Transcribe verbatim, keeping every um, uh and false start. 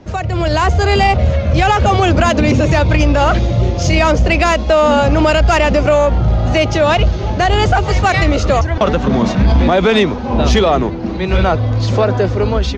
Foarte mult laserele, i-au luat cam mult bradului să se aprindă și am strigat uh, numărătoarea de vreo zece ori, dar în rest a fost foarte mișto. Foarte frumos, mai venim da. și la anul. Minunat, foarte frumos și